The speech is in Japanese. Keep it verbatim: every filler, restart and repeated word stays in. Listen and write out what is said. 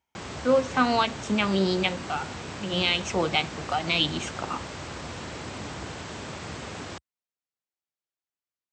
ゾウさんはちなみになんか恋愛相談とかないですか？